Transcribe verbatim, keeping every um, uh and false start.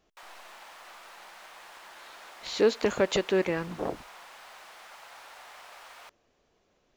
сестры хачатурян